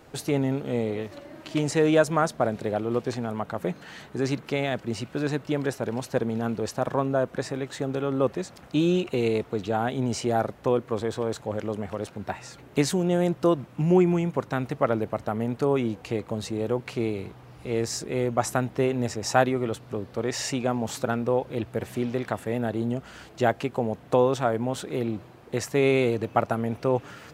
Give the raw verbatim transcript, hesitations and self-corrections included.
Tienen eh, quince días más para entregar los lotes en Almacafé, es decir que a principios de septiembre estaremos terminando esta ronda de preselección de los lotes y eh, pues ya iniciar todo el proceso de escoger los mejores puntajes. Es un evento muy muy importante para el departamento y que considero que es eh, bastante necesario que los productores sigan mostrando el perfil del café de Nariño, ya que como todos sabemos el, este departamento